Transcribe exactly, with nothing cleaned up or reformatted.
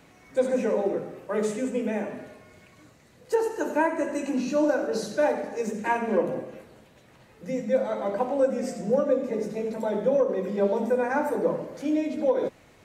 Just because you're older. Or excuse me, ma'am. Just the fact that they can show that respect is admirable. The, the, a couple of these Mormon kids came to my door maybe a month and a half ago. Teenage boys.